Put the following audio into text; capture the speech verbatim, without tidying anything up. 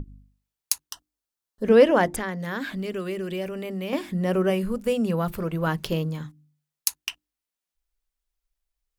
Rũĩ rwa Tana nĩ rũĩ rũrĩa rũnene na rũraihu thĩinĩ wa bũrũri wa Kenya.